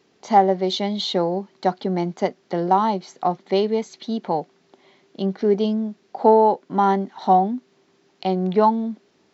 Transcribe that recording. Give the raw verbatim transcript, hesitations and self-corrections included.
television show documented the lives of various people, including Koh Mun Hong and Yong